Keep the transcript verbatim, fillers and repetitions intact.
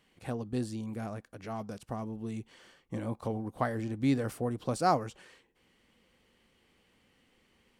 hella busy and got like a job that's probably, you know, requires you to be there forty plus hours.